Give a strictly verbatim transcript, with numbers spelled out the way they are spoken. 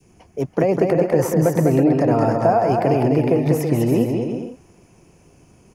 ఎప్పుడైతే ఇక్కడ press button వెళ్ళిన తర్వాత ఇక్కడ ఇండికేటర్స్కి వెళ్ళి